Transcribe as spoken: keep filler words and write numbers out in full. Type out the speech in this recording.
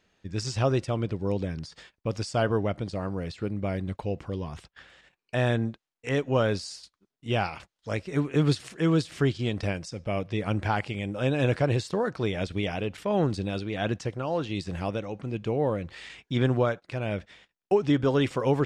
This is how they tell me the world ends, about the cyber weapons arm race, written by Nicole Perloff. And it was, yeah, like it, it was, it was freaky intense about the unpacking and, and, and kind of historically, as we added phones and as we added technologies and how that opened the door, and even what kind of oh, the ability for over